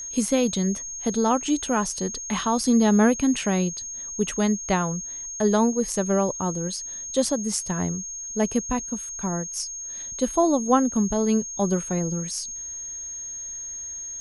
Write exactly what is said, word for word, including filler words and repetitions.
His agent had largely trusted a house in the American trade, which went down, along with several others, just at this time, like a pack of cards, the fall of one compelling other failures.